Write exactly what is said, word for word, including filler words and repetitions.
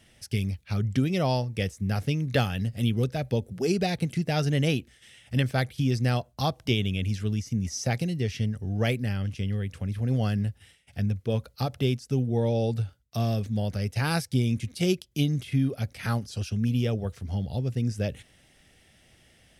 asking how doing it all gets nothing done. And he wrote that book way back in two thousand eight. And in fact, he is now updating it. He's releasing the second edition right now in January twenty twenty-one. And the book updates the world of multitasking to take into account social media, work from home, all the things that